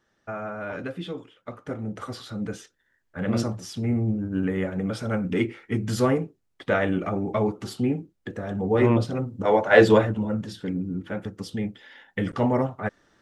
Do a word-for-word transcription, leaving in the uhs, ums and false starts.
آه، ده في شغل اكتر من تخصص هندسي. يعني مثلا مم. تصميم ل- يعني مثلا ايه الديزاين بتاع ال او او التصميم بتاع الموبايل مم. مثلا دوت عايز واحد مهندس في ال- فاهم في التصميم. الكاميرا